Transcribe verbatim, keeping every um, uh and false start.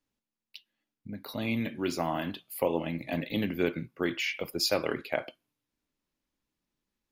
Maclean resigned following an inadvertent breach of the salary cap.